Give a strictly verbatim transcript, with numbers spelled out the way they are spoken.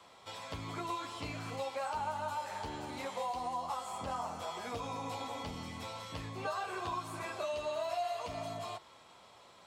В глухих лугах его остановлю.